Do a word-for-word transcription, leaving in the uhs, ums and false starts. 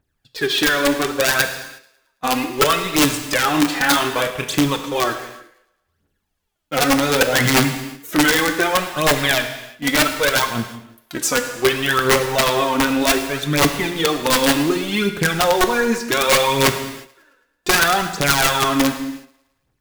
to share a little bit of that. Um, one is Downtown by Petula Clark. I don't know that. Are you familiar with that one? Oh man, you gotta play that one. It's like, when you're alone and life is making you lonely, you can always go downtown.